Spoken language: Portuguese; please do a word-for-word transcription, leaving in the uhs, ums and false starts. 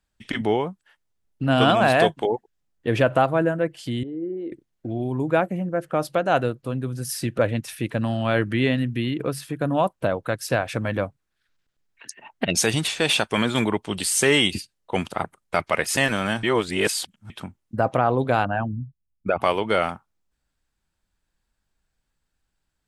equipe boa, todo Não, mundo é. topou. Eu já tava olhando aqui o lugar que a gente vai ficar hospedado. Eu tô em dúvida se a gente fica num Airbnb ou se fica num hotel. O que é que você acha melhor? É, se a gente fechar pelo menos um grupo de seis, como tá, tá aparecendo, né? Deus, e esse muito Dá pra alugar, né? Um. dá pra alugar.